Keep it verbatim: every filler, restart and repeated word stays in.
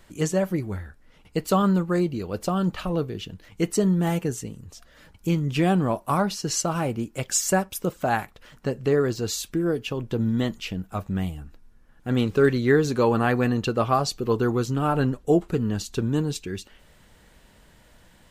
is everywhere. It's on the radio. It's on television. It's in magazines. In general, our society accepts the fact that there is a spiritual dimension of man. I mean, thirty years ago when I went into the hospital, there was not an openness to ministers.